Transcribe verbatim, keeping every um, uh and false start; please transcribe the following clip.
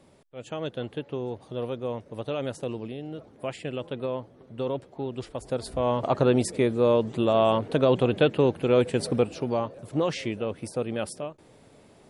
Wręczamy ten tytuł honorowego obywatela miasta Lublin właśnie dla tego dorobku duszpasterstwa akademickiego, dla tego autorytetu, który ojciec Hubert Szuba wnosi do historii miasta.